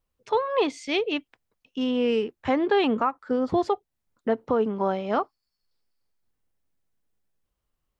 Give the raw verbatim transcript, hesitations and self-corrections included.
톰리 씨? 이, 이 밴드인가? 그 소속 래퍼인 거예요?